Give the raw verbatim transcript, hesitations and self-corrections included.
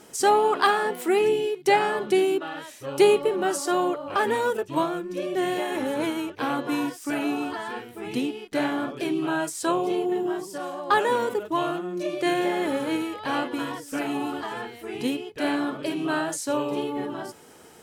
soul I'm free, down deep, deep in my soul. I know that one day I'll be free, deep down in my soul. I know that one day I'll be free, deep down in my soul.